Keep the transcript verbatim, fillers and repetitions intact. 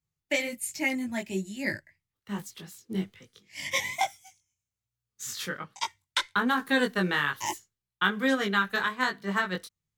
that it's ten in like a year. That's just nitpicky. It's true. I'm not good at the math. I'm really not good. I had to have a